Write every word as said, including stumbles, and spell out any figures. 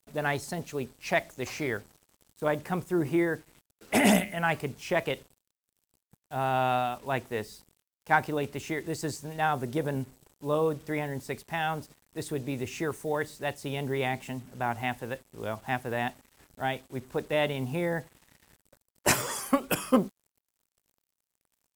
then I essentially check the shear. So I'd come through here and I could check it uh, like this. Calculate the shear. This is now the given load, three hundred six pounds. This would be the shear force. That's the end reaction, about half of it. Well, half of that, right? We put that in here.